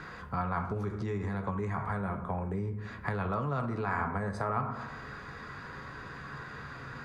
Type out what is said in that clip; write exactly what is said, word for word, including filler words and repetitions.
à, làm công việc gì, hay là còn đi học, hay là còn đi hay là lớn lên đi làm, hay là sau đó.